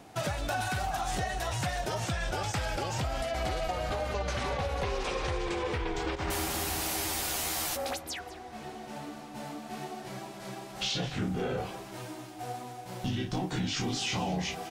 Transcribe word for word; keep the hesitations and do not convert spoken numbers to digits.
Chaque heure, il est temps que les choses changent.